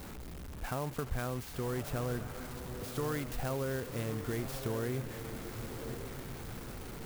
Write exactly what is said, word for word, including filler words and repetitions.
pound for pound storyteller, storyteller and great story.